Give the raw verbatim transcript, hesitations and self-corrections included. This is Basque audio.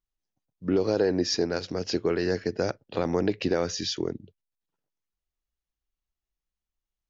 Blogaren izena asmatzeko lehiaketa Ramonek irabazi zuen.